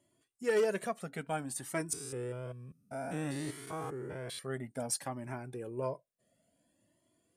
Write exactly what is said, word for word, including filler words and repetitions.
Yeah, he had a couple of good moments defensively. Um, uh, really does come in handy a lot.